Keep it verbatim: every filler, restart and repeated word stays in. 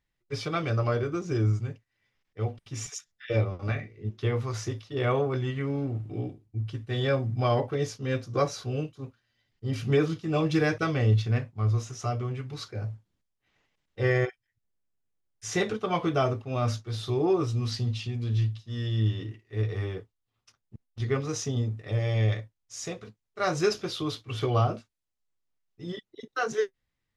questionamento, na maioria das vezes, né? É o que se espera, né? E que é você que é o, ali o, o, o que tenha o maior conhecimento do assunto, enfim, mesmo que não diretamente, né? Mas você sabe onde buscar. Sempre tomar cuidado com as pessoas, no sentido de que, é, é, digamos assim, é, sempre trazer as pessoas para o seu lado e, e trazer